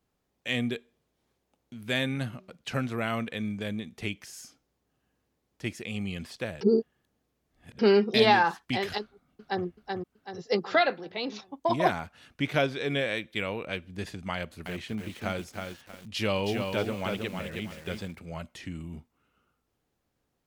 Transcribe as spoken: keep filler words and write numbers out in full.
and then turns around and then it takes takes Amy instead. Mm-hmm. Yeah, beca- and, and and and and it's incredibly painful. Yeah, because and uh, you know I, this is my observation, observation because, because Joe, Joe doesn't want to get married, get married, doesn't want to